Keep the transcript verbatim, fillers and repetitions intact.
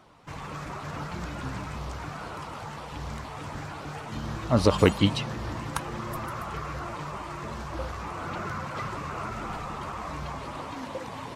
Захватить.